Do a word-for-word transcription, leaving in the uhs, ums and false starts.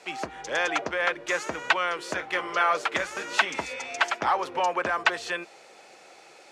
Early bird gets the worm, second mouse gets the cheese. I was born with ambition.